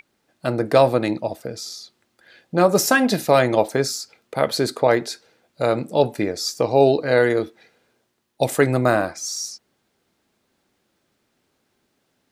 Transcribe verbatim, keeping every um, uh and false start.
and the governing office. Now the sanctifying office perhaps is quite um, obvious, the whole area of offering the Mass.